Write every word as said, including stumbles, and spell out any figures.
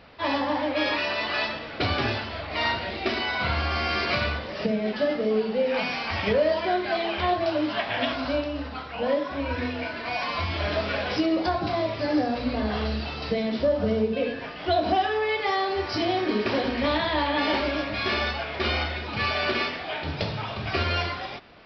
Santa baby, there's something I wish you must see to a blessing of mine. Santa baby, so hurry down the chimney tonight.